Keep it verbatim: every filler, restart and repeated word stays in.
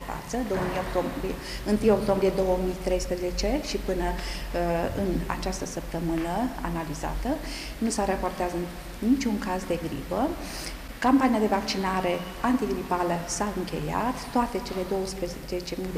față, octombrie, întâi octombrie două mii treisprezece și până uh, în această săptămână analizată, nu s-a raportat niciun caz de gripă. Campania de vaccinare antigripală s-a încheiat, toate cele douăsprezece mii